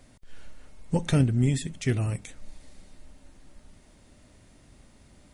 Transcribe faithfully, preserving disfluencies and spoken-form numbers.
What kind of music do you like?